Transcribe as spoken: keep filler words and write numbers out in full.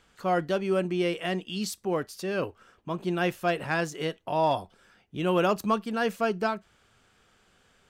Card W N B A and esports too. Monkey Knife Fight has it all. You know what else Monkey Knife Fight dot com